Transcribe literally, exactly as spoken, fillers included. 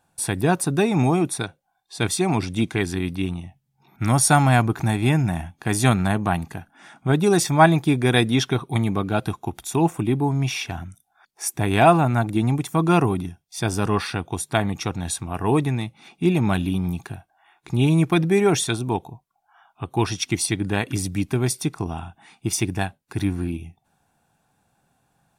Садятся, да и моются. Совсем уж дикое заведение. Но самая обыкновенная, казенная банька водилась в маленьких городишках у небогатых купцов либо у мещан. Стояла она где-нибудь в огороде, вся заросшая кустами черной смородины или малинника. К ней не подберешься сбоку. Окошечки всегда из битого стекла и всегда кривые.